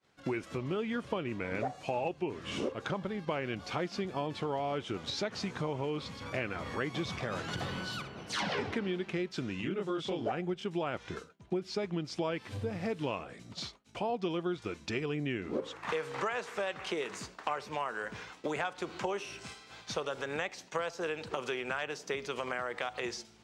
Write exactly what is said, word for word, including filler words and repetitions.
With familiar funny man Paul Bush, accompanied by an enticing entourage of sexy co-hosts and outrageous characters. It communicates in the universal language of laughter with segments like The Headlines. Paul delivers the daily news. If breastfed kids are smarter, we have to push so that the next president of the United States of America is